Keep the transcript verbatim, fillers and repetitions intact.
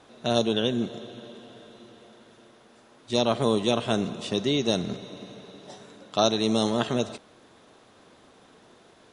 أهل العلم جرحوا جرحا شديدا. قال الإمام أحمد